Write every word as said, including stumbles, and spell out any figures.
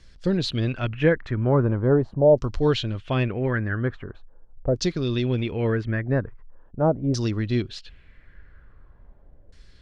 Furnacemen object to more than a very small proportion of fine ore in their mixtures, particularly when the ore is magnetic, not easily reduced.